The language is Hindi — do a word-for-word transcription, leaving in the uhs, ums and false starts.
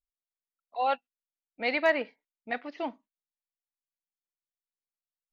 और मेरी बारी, मैं पूछूं?